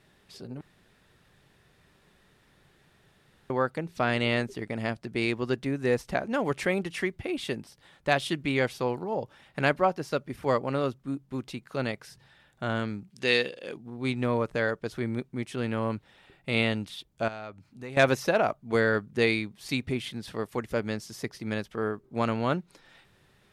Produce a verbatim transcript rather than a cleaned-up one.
So to work in finance, you're going to have to be able to do this. Ta- no, we're trained to treat patients. That should be our sole role. And I brought this up before at one of those bo- boutique clinics. Um, the, we know a therapist, we mu- mutually know him, and uh, they have a setup where they see patients for forty-five minutes to sixty minutes per one-on-one.